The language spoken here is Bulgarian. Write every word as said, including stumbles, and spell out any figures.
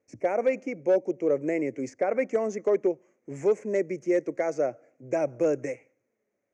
Изкарвайки Бог от уравнението, изкарвайки онзи, който в небитието каза да бъде.